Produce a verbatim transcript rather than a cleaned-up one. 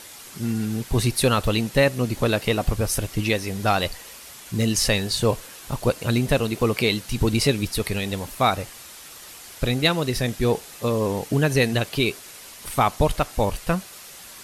mh, posizionato all'interno di quella che è la propria strategia aziendale, nel senso all'interno di quello che è il tipo di servizio che noi andiamo a fare. Prendiamo ad esempio uh, un'azienda che fa porta a porta